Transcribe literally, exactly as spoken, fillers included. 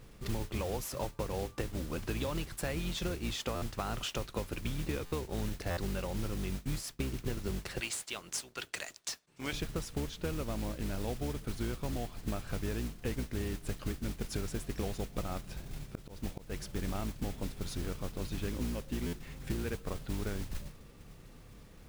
mal Glasapparate wollen. Der Janik Zeischer ist hier in die Werkstatt vorbeigegangen und hat unter anderem mit dem Ausbildner, dem Christian Zuber, geredet. Man muss sich das vorstellen, wenn man in einem Labor Versuche macht, machen wir irgendwie das Equipment dazu, das heißt die Glasapparate, für das man Experimente machen und versuchen. Das ist und natürlich viele Reparaturen.